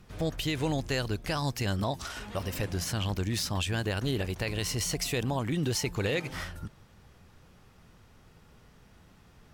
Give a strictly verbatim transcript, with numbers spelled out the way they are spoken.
pompier volontaire de quarante et un ans. Lors des fêtes de Saint-Jean-de-Luz en juin dernier, il avait agressé sexuellement l'une de ses collègues.